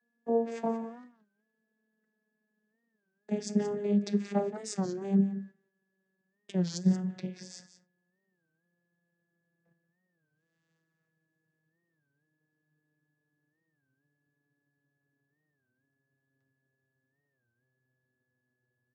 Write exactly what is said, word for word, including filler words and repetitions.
There's no need to focus on me. Just notice.